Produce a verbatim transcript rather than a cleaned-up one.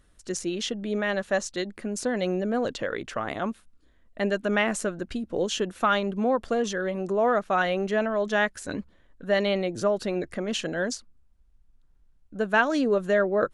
Ecstasy should be manifested concerning the military triumph, and that the mass of the people should find more pleasure in glorifying General Jackson than in exalting the commissioners. The value of their work